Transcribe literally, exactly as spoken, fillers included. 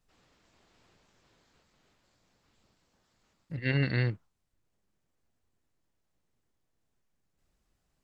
อืมอืม